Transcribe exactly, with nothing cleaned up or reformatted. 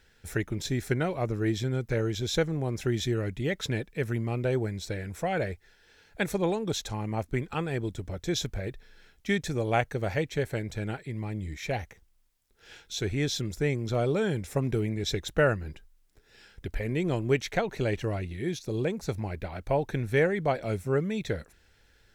frequency for no other reason that there is a seven one three zero D X net every Monday, Wednesday and Friday, and for the longest time I've been unable to participate due to the lack of a H F antenna in my new shack. So here's some things I learned from doing this experiment. Depending on which calculator I use, the length of my dipole can vary by over a meter.